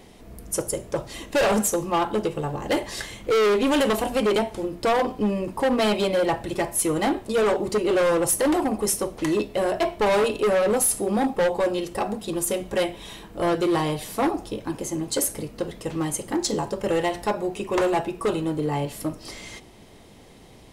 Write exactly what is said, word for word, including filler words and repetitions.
sozzetto, però insomma lo devo lavare. E vi volevo far vedere appunto mh, come viene l'applicazione. Io lo, lo, lo stendo con questo qui eh, e poi eh, lo sfumo un po' con il kabuchino sempre eh, della Elf, che anche se non c'è scritto perché ormai si è cancellato, però era il kabuki quello là piccolino della Elf.